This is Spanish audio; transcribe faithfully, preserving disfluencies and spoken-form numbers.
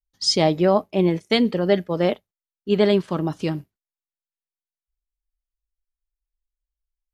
se halló en el centro del poder y de la información.